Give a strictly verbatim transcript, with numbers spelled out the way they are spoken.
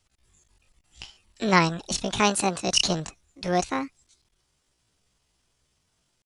Nein, ich bin kein Sandwich-Kind. Du etwa?